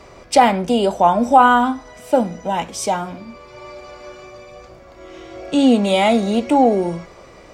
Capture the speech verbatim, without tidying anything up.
战地黄花分外香。一年一度